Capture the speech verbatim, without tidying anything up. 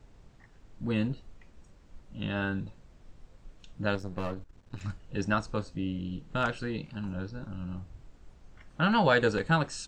wind, and that is a bug. It is not supposed to be. Well, actually, I don't know. Is it? I don't know. I don't know why it does it. It kind of like